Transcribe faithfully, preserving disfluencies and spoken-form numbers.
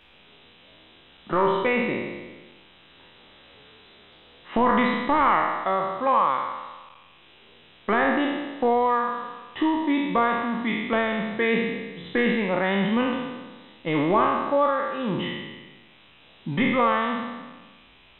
row spacing. For this part of plot, planted for two feet by two feet plant space, spacing arrangement, a one quarter inch drip line